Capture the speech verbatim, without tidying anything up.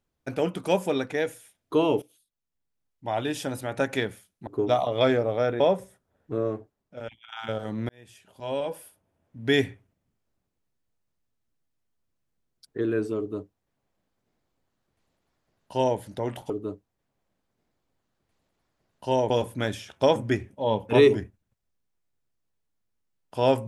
انت قلت قاف ولا كاف؟ قاف. معلش انا سمعتها كاف. قاف. لا، اغير اغير قاف. اه. آه ماشي، قاف. ب. ايه الليزر ده؟ قاف، انت قلت قاف. الليزر ده. قاف قاف، ماشي، قاف ب. اه ر. قاف ب. قاف